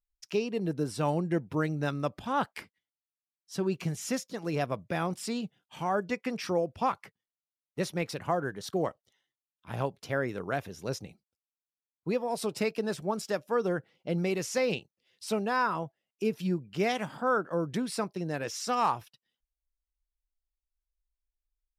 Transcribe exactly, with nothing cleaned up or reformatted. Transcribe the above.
skate into the zone to bring them the puck. So we consistently have a bouncy, hard-to-control puck. This makes it harder to score. I hope Terry the ref is listening. We have also taken this one step further and made a saying. So now, if you get hurt or do something that is soft,